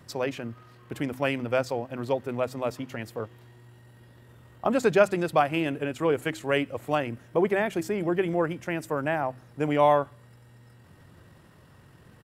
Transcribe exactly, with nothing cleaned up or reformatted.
insulation between the flame and the vessel and result in less and less heat transfer. I'm just adjusting this by hand, and it's really a fixed rate of flame, but we can actually see we're getting more heat transfer now than we are